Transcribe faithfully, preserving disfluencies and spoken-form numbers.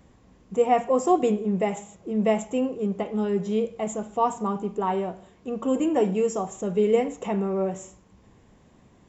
they have also been invest investing in technology as a force multiplier including the use of surveillance cameras